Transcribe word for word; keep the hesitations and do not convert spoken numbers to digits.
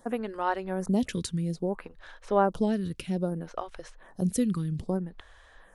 Driving and riding are as natural to me as walking, so I applied at a cab owner's office and soon got employment.